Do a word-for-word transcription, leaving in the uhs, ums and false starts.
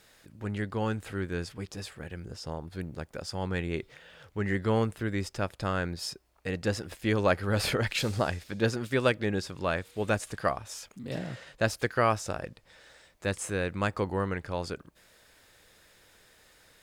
when you're going through this, we just read him the Psalms, when, like that Psalm eighty-eight, when you're going through these tough times and it doesn't feel like resurrection life, it doesn't feel like newness of life, well, that's the cross. Yeah. That's the cross side. That's the, Michael Gorman calls it